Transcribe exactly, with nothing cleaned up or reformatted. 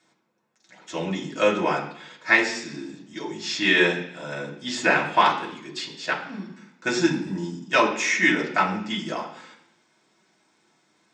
总理埃尔多安开始有一些呃伊斯兰化的一个倾向。嗯，可是你要去了当地啊，